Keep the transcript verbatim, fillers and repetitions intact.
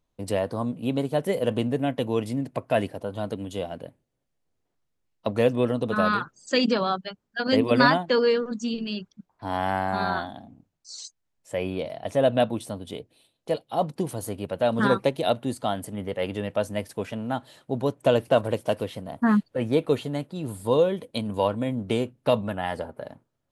जाए तो हम, ये मेरे ख्याल से रविंद्रनाथ टैगोर जी ने पक्का लिखा था जहाँ तक मुझे याद है। अब गलत बोल रहा हूँ तो बता दो। हाँ सही जवाब है, सही बोल रहा हूँ रविंद्रनाथ ना? टैगोर जी ने। हाँ। हाँ। सही है। अच्छा, अब मैं पूछता हूँ तुझे। चल, अब तू फंसेगी, पता है मुझे हाँ। लगता है कि अब तू इसका आंसर नहीं दे पाएगी। जो मेरे पास नेक्स्ट क्वेश्चन है ना, वो बहुत तड़कता भड़कता क्वेश्चन है। हाँ। तो ये क्वेश्चन है कि वर्ल्ड एनवायरनमेंट डे कब मनाया जाता है?